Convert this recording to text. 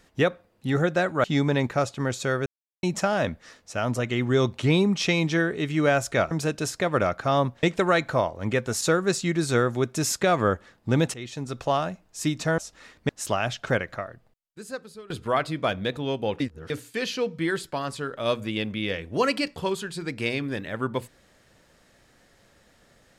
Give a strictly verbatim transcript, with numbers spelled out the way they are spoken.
Yep, you heard that right. Human and customer service anytime. Sounds like a real game changer if you ask us. At Discover dot com. Make the right call and get the service you deserve with Discover. Limitations apply. See terms slash credit card. This episode is brought to you by Michelob Ultra, the official beer sponsor of the N B A. Want to get closer to the game than ever before?